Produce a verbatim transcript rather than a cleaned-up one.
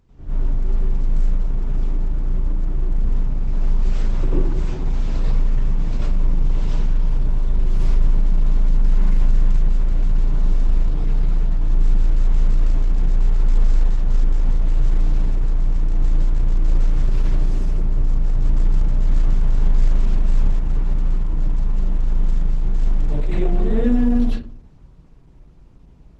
Looking in.